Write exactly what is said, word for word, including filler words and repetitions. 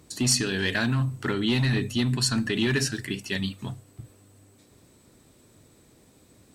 solsticio de verano proviene de tiempos anteriores al cristianismo.